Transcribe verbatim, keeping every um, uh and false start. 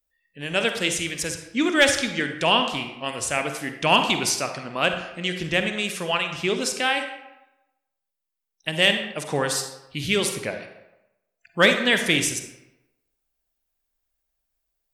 In another place, he even says, you would rescue your donkey on the Sabbath if your donkey was stuck in the mud, and you're condemning me for wanting to heal this guy? And then, of course, he heals the guy. Right in their faces.